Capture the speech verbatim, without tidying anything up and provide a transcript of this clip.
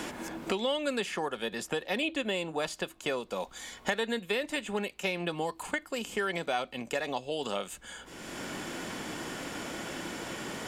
The long and the short of it is that any domain west of Kyoto had an advantage when it came to more quickly hearing about and getting a hold of